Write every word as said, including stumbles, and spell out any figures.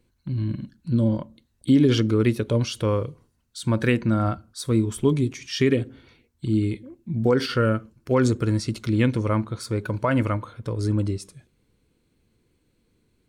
Но или же говорить о том, что смотреть на свои услуги чуть шире и больше пользы приносить клиенту в рамках своей компании, в рамках этого взаимодействия.